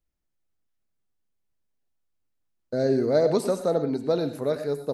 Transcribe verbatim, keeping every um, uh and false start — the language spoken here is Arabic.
ايوه، أيوة. بص يا اسطى، انا بالنسبه لي الفراخ يا اسطى